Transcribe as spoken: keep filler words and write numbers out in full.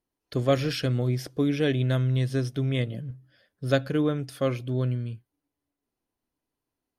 "Towarzysze moi spojrzeli na mnie ze zdumieniem; zakryłem twarz dłońmi."